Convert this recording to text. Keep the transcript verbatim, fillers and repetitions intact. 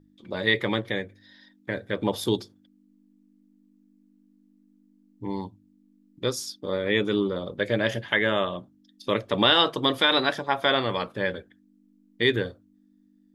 لا هي كمان كانت كانت مبسوطة. مم. بس فهي دي ال... ده كان آخر حاجة اتفرجت. طب ما طب ما أنا فعلا آخر حاجة فعلا أنا بعتها لك. إيه ده؟